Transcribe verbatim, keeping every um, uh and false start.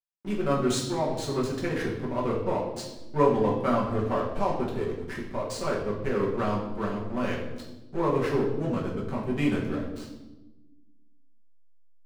Even under strong solicitation from other thoughts, Romola found her heart palpitating if she caught sight of a pair of round brown legs, or of a short woman in the contadina dress.